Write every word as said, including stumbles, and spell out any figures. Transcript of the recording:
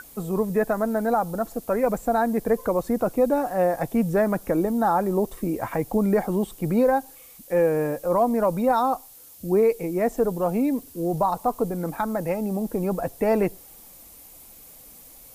الظروف دي اتمنى نلعب بنفس الطريقه، بس انا عندي تركه بسيطه كده. اكيد زي ما اتكلمنا علي لطفي هيكون ليه حظوظ كبيره، رامي ربيعه وياسر ابراهيم، وبعتقد ان محمد هاني ممكن يبقى الثالث